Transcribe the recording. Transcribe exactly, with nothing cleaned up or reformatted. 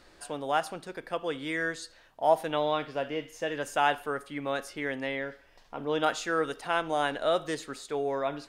This one, the last one took a couple of years off and on because I did set it aside for a few months here and there. I'm really not sure of the timeline of this restore. I'm just